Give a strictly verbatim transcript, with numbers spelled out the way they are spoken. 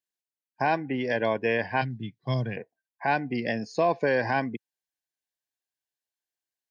هم بی اراده هم بی کاره، هم بی انصافه هم بی